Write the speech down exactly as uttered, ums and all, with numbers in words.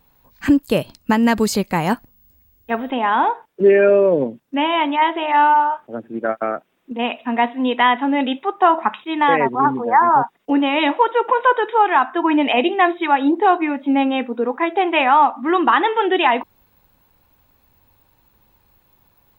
함께 만나보실까요? 여보세요? 안녕하세요. 네, 안녕하세요. 반갑습니다. 네, 반갑습니다. 저는 리포터 곽신아라고 네, 하고요. 오늘 호주 콘서트 투어를 앞두고 있는 에릭남 씨와 인터뷰 진행해 보도록 할 텐데요. 물론 많은 분들이 알고